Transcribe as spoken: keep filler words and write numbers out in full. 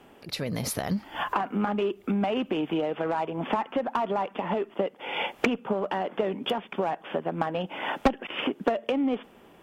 in this then? Uh, money may be the overriding factor. I'd like to hope that people uh, don't just work for the money, but but in this